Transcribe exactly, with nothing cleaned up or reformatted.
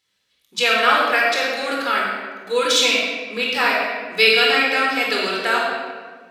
जेवणा उपरांतचें गूळ खाण, गोडशें, मिठाय, वेगन आयटम हें दवरता ?